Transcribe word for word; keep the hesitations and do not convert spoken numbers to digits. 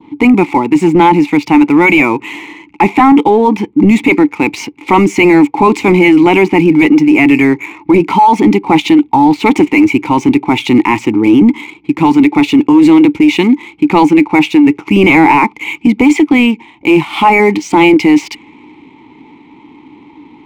thing before. This is not his first time at the rodeo. I found old newspaper clips from Singer, quotes from his letters that he'd written to the editor, where he calls into question all sorts of things. He calls into question acid rain. He calls into question ozone depletion. He calls into question the Clean Air Act. He's basically a hired scientist